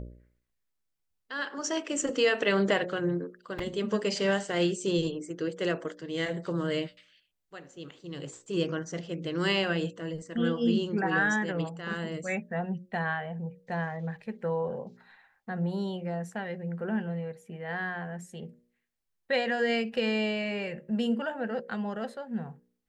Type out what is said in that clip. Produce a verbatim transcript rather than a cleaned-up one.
Ah, vos sabés que eso te iba a preguntar con, con el tiempo que llevas ahí, si, si tuviste la oportunidad como de, bueno, sí, imagino que sí, de conocer gente nueva y establecer nuevos Sí, vínculos, de claro, por amistades. supuesto, amistades, amistades, más que todo, amigas, ¿sabes? Vínculos en la universidad, así. Pero de que vínculos amoro- amorosos, no.